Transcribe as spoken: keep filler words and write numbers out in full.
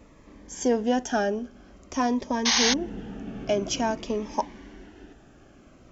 Sylvia Tan Tan Thuan Heng and Chia Keng Hock